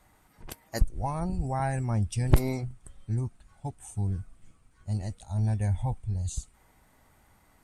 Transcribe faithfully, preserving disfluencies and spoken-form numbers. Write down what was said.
At one while my journey looked hopeful, and at another hopeless.